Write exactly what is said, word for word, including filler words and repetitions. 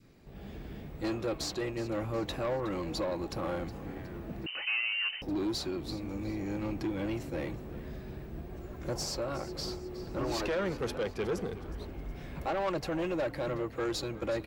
end up staying in their hotel rooms all the time. Exclusives, and then they don't do anything. That sucks. It's a scaring perspective, isn't it? I don't want to turn into that kind of a person, but I